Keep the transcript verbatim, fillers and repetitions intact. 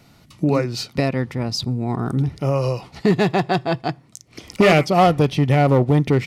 was... Better dress warm. Oh. Yeah, it's odd that you'd have a winter